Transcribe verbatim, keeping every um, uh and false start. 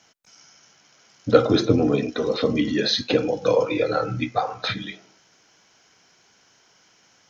Da questo momento la famiglia si chiamò Doria Landi Pamphili.